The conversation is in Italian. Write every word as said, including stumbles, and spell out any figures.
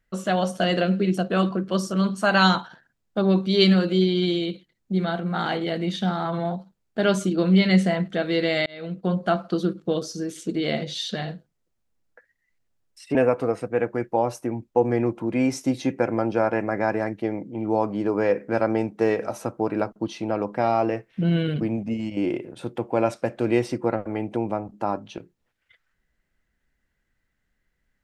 Possiamo stare tranquilli, sappiamo che quel posto non sarà proprio pieno di, di marmaglia, diciamo. Però sì, conviene sempre avere un contatto sul posto se si riesce. Sì, esatto, da sapere quei posti un po' meno turistici per mangiare magari anche in, in luoghi dove veramente assapori la cucina locale, Mm. quindi sotto quell'aspetto lì è sicuramente un vantaggio.